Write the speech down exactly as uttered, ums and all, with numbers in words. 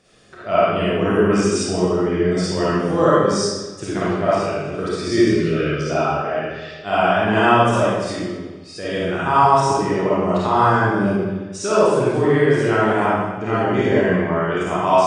Uh, you know, what was this for? What were we doing this for? And before it was to become the president. The first two seasons really was that, right? Uh, and now it's like to stay in the house, to be one more time, and then still for the four years they're not gonna have, they're not gonna be there anymore. It's not possible.